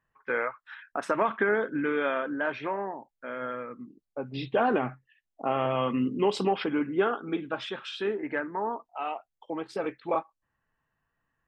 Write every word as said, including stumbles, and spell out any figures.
À savoir que le, euh, l'agent euh, digital euh, non seulement fait le lien, mais il va chercher également à converser avec toi.